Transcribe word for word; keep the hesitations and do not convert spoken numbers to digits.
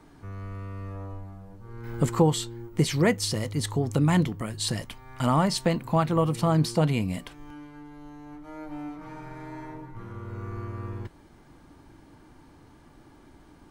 Of course, this red set is called the Mandelbrot set, and I spent quite a lot of time studying it.